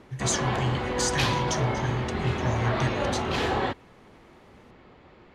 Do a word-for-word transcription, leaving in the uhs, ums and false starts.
This will be extended to include employability.